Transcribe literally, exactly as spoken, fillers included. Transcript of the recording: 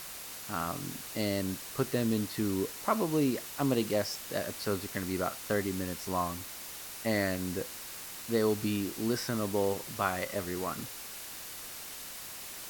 um, and put them into probably, I'm going to guess that episodes are going to be about thirty minutes long, and they will be listenable by everyone.